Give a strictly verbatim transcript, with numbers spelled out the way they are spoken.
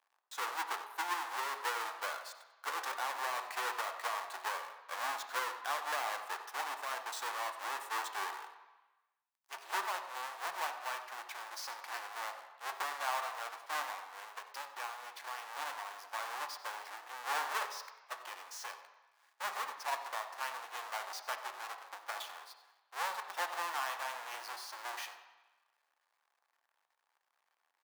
So you can feel your very best. Go to outloud care dot com today and use code OUTLOUD for twenty-five percent off your first order. If you're like me, you'd like life to return to some kind of normal. You're burned out on all the fun online, but deep down you try and minimize viral exposure and your risk of getting sick. You've heard it talked about time and again by respected medical professionals. Use a povidone iodine nasal solution.